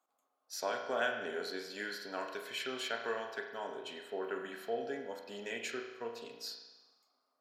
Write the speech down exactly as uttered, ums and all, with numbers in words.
Cycloamnios is used in artificial chaperone technology for the refolding of denatured proteins.